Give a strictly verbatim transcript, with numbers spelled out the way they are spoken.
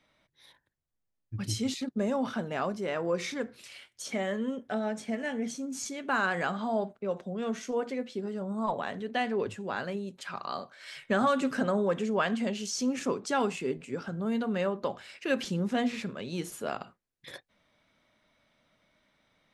我其实没有很了解，我是前呃前两个星期吧，然后有朋友说这个匹克熊很好玩，就带着我去玩了一场，然后就可能我就是完全是新手教学局，很多东西都没有懂，这个评分是什么意思啊？